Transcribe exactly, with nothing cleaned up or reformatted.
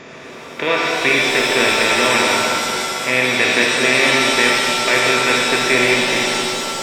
Towards May second in London and the Bethlehem Bible Presbyterian Church.